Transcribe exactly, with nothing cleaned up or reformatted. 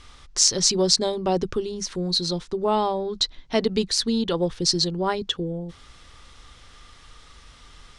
as he was known by the police forces of the world, had a big suite of offices in Whitehall.